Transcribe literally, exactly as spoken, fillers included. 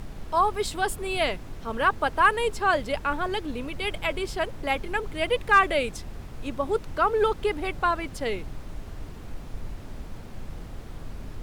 अविश्वसनीय! हमरा पता नहि छल जे अहाँ लग limited edition platinum credit card अछि। ई बहुत कम लोककेँ भेटि पबैत छै।